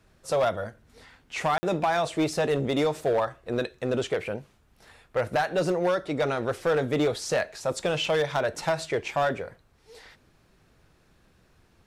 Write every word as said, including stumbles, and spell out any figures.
whatsoever, try the BIOS reset in video four in the, in the description. But if that doesn't work, you're going to refer to video six. That's going to show you how to test your charger.